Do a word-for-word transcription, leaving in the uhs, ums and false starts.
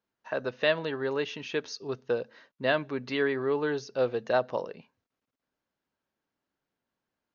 Had the family relationships with the Nambudiri rulers of Edapally.